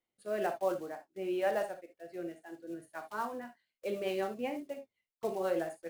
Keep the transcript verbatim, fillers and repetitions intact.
uso de la pólvora debido a las afectaciones tanto en nuestra fauna, el medio ambiente, como de las personas.